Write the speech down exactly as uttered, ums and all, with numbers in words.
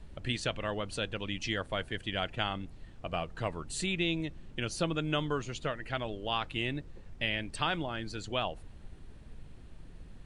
a piece up on our website, W G R five fifty dot com, about covered seating. You know, some of the numbers are starting to kind of lock in, and timelines as well.